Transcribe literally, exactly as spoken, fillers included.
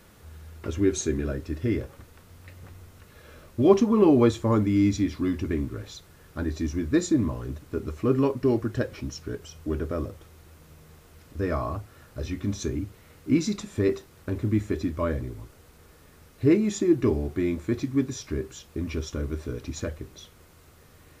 as we have simulated here. Water will always find the easiest route of ingress, and it is with this in mind that the floodlock door protection strips were developed. They are, as you can see, easy to fit and can be fitted by anyone. Here you see a door being fitted with the strips in just over thirty seconds.